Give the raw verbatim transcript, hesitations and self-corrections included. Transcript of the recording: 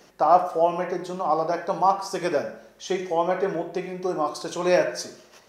তার ফরম্যাটের জন্য আলাদা একটা মার্কস থেকে দেন, সেই ফরম্যাটের মধ্যে কিন্তু ওই মার্কসটা চলে যাচ্ছে।